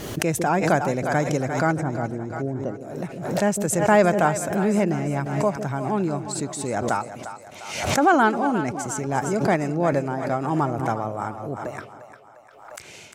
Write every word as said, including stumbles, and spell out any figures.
Kestä aikaa teille kaikille Kansanradion kuuntelijoille. Tästä se päivä taas lyhenee ja kohtahan on jo syksy ja talvi. Tavallaan onneksi, sillä jokainen vuoden aika on omalla tavallaan upea.